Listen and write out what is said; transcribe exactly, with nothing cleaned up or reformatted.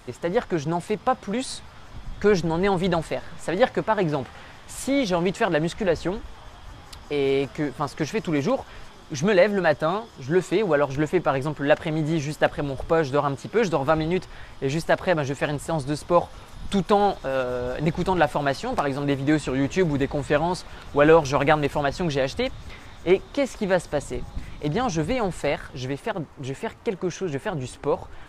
C'est-à-dire que je n'en fais pas plus que je n'en ai envie d'en faire. Ça veut dire que par exemple, si j'ai envie de faire de la musculation et que, enfin ce que je fais tous les jours, je me lève le matin, je le fais, ou alors je le fais par exemple l'après-midi juste après mon repas, je dors un petit peu, je dors vingt minutes et juste après ben, je vais faire une séance de sport tout en euh, écoutant de la formation, par exemple des vidéos sur YouTube ou des conférences, ou alors je regarde mes formations que j'ai achetées. Et qu'est-ce qui va se passer? Eh bien je vais en faire, je vais faire, je vais faire quelque chose, je vais faire du sport